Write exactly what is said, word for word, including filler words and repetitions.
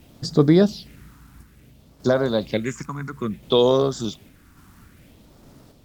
estos días? Claro, el alcalde está comiendo con todos sus